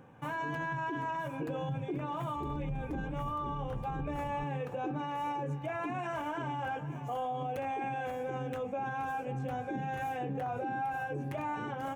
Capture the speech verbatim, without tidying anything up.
دنیای من و غمت عوض کرد، حال من و پرچمت عوض کرد.